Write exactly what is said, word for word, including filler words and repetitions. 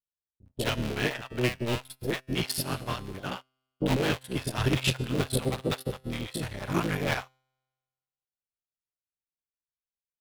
جب میں اپنے دوست سے تیس سال بعد ملا تو میں اس کی ساری شکل میں زبردست تبدیلی سے حیران رہ گیا۔